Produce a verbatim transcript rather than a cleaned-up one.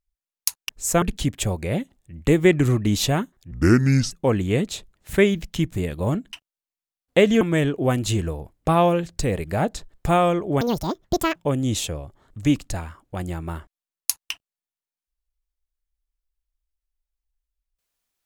Samuel Kipchoge, David Rudisha, Dennis Oliech, Faith Kipyegon, Eliomel Wanjilo, Paul Terigat, Paul Wanyoike, Peter Onyisho, Victor Wanyama.